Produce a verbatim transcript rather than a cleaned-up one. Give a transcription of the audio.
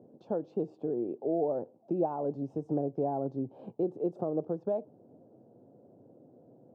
church history or theology, systematic theology. It's it's from the perspective